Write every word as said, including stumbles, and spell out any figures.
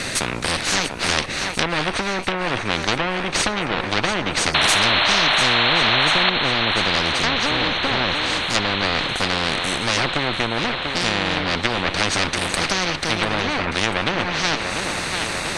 さんで、はい。まあ、僕の予定はですね、五大力さん号、五大力さんですね。を見事に拝むことができまして、はい。あの、まあ、この、まあ、薬力のね、えー、まあ、業務退散というか、五大力さんといえばね、